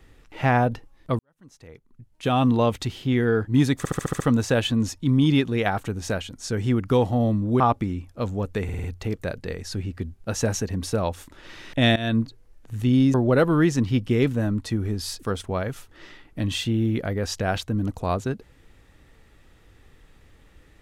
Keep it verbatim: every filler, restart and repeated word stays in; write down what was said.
had a reference tape. John loved to hear music from the sessions immediately after the sessions. So he would go home with a copy of what they had taped that day so he could assess it himself. And these, for whatever reason, he gave them to his first wife, and she, I guess, stashed them in a closet.